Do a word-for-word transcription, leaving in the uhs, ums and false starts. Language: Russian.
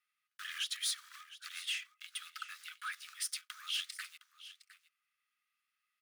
Прежде всего, речь идет о необходимости положить конец.